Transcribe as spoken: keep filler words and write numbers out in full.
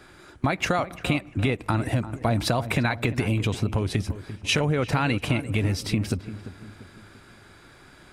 Mike Trout can't get on him by himself, cannot get the Angels to the postseason. Shohei Ohtani can't get his teams to